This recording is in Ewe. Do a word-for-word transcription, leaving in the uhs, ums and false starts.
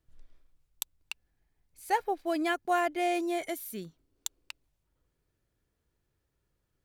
Seƒoƒo nyakpɔ aɖee nye esi.